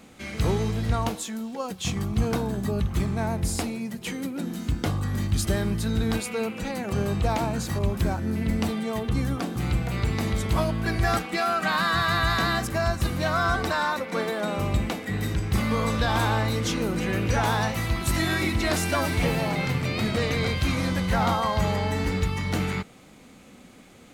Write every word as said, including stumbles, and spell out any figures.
Holding on to what you know but cannot see the truth is then to lose the paradise forgotten in your youth. So open up your eyes, cause if you're not aware, people die and children cry, but still you just don't care. Do they hear the call?